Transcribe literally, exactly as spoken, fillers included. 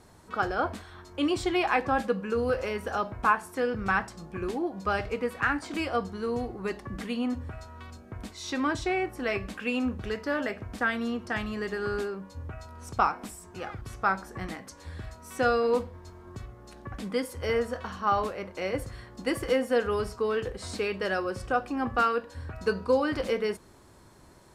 color. Initially I thought the blue is a pastel matte blue, but it is actually a blue with green shimmer shades, like green glitter, like tiny tiny little sparks, yeah, sparks in it. So this is how it is. This is a rose gold shade that I was talking about. The gold, it is